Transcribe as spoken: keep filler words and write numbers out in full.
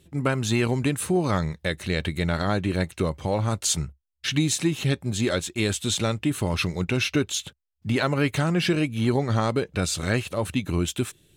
beim Serum den Vorrang, erklärte Generaldirektor Paul Hudson. Schließlich hätten sie als erstes Land die Forschung unterstützt. Die amerikanische Regierung habe das Recht auf die größte